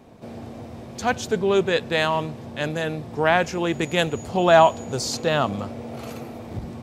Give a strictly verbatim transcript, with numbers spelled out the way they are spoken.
Touch the glue bit down and then gradually begin to pull out the stem.